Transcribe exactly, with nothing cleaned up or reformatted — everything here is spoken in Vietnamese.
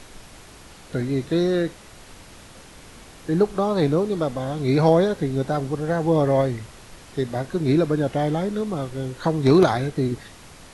Tại vì cái cái lúc đó thì nếu như mà bà nghỉ hôi á, thì người ta cũng ra vừa rồi, thì bà cứ nghĩ là bên nhà trai lấy, nếu mà không giữ lại thì